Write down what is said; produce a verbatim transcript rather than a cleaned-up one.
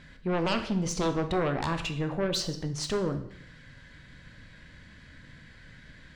You are locking the stable door after your horse has been stolen.